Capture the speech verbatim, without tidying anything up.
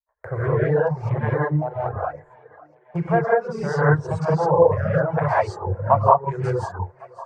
Career and life. He presently serves as principal at High School, a popular school.